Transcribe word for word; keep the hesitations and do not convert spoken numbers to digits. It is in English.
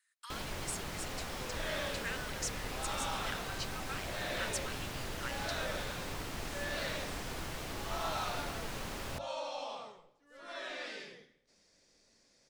All you're missing is a tool to manage travel experiences and once you arrive. That's why you need Viator. Four, three.